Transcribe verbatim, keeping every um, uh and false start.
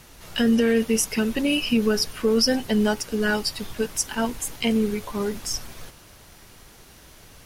Under this company he was frozen and not allowed to put out any records.